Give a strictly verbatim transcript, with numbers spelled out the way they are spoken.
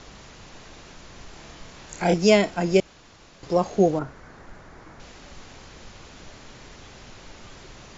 А я, а я плохого.